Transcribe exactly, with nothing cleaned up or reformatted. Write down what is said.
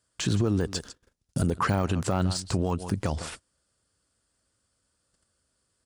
torches were lit, and the crowd advanced towards the gulf.